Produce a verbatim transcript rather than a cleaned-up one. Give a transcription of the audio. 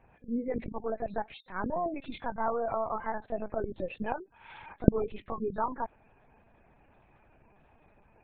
nie wiem, czy w ogóle też zapisane, jakieś kawały o, o charakterze politycznym, to były jakieś powiedzonka,